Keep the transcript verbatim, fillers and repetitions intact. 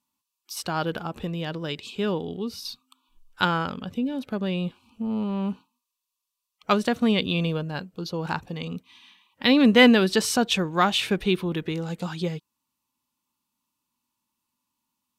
started up in the Adelaide Hills. Um, I think I was probably, hmm, I was definitely at uni when that was all happening. And even then there was just such a rush for people to be like, oh yeah,